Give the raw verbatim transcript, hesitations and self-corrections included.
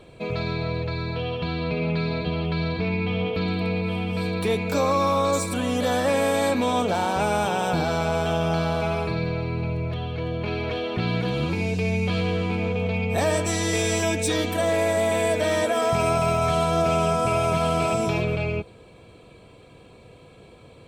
Che costruiremo là ed io ci crederò.